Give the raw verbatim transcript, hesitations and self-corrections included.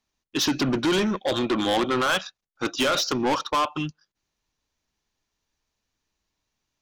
Is het de bedoeling om de moordenaar het juiste moordwapen